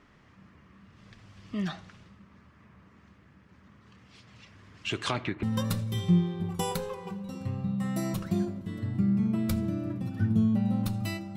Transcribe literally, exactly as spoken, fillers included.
Non. Je crains que...